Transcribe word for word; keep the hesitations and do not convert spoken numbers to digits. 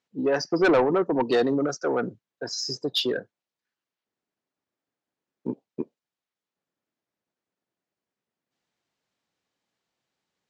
Y ya después de la uno, como que ya ninguna está buena. Esa sí está chida.